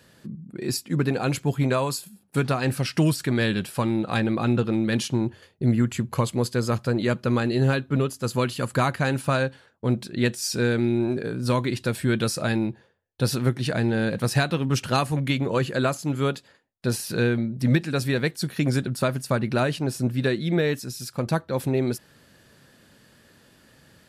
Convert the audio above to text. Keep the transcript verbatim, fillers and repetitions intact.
ist über den Anspruch hinaus, wird da ein Verstoß gemeldet von einem anderen Menschen im YouTube-Kosmos, der sagt dann, ihr habt da meinen Inhalt benutzt, das wollte ich auf gar keinen Fall und jetzt ähm, sorge ich dafür, dass ein, dass wirklich eine etwas härtere Bestrafung gegen euch erlassen wird. Dass ähm, die Mittel, das wieder wegzukriegen, sind im Zweifelsfall die gleichen. Es sind wieder E-Mails, es ist Kontakt aufnehmen. Es